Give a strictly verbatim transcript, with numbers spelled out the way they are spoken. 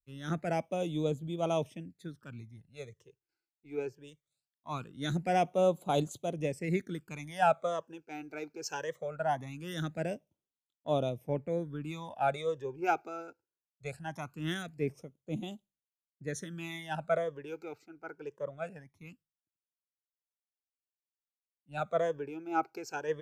यहाँ पर आप यूएसबी वाला ऑप्शन चूज़ कर लीजिए, ये देखिए यूएसबी। और यहाँ पर आप फाइल्स पर जैसे ही क्लिक करेंगे आप अपने पेन ड्राइव के सारे फोल्डर आ जाएंगे यहाँ पर, और फोटो, वीडियो, ऑडियो जो भी आप देखना चाहते हैं आप देख सकते हैं। जैसे मैं यहाँ पर वीडियो के ऑप्शन पर क्लिक करूँगा, ये देखिए यहाँ पर वीडियो में आपके सारे